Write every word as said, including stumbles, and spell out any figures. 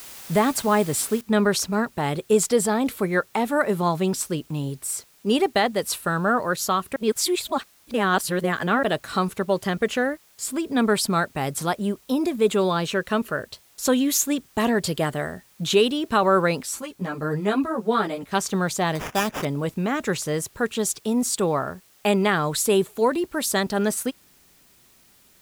That's why the Sleep Number Smart Bed is designed for your ever-evolving sleep needs. Need a bed that's firmer or softer at a comfortable temperature? Sleep Number Smart Beds let you individualize your comfort, so you sleep better together. J D Power ranks Sleep Number number one in customer satisfaction with mattresses purchased in-store. And now save forty percent on the Sleep